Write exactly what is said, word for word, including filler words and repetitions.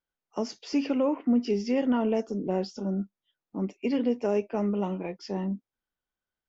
Als psycholoog moet je zeer nauwlettend luisteren, want ieder detail kan belangrijk zijn.